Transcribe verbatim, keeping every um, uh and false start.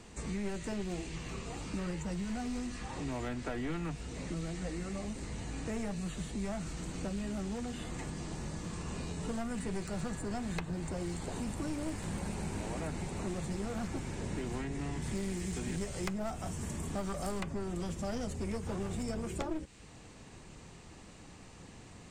Yo ya tengo noventa y un años. noventa y uno. noventa y uno. Ella pues ya también algunos. Solamente me casó este año sesenta y cinco años. Ahora. Con la señora. Qué bueno. Y ya, y ya a, a, a los parejas que yo conocí ya no están.